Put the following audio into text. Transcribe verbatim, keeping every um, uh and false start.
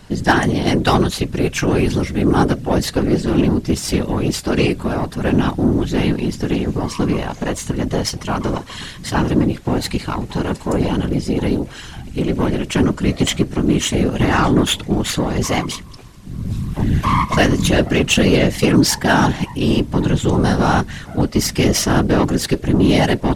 Izdanje donosi priču o izložbi Mlada Poljska, vizualni utisci o istoriji, koja je otvorena u Muzeju istorije Jugoslavije, a predstavlja deset radova savremenih poljskih autora koji analiziraju, ili bolje rečeno kritički promišljaju realnost u svojoj zemlji. Sljedeća priča je filmska i podrazumeva utiske sa beogradske premijere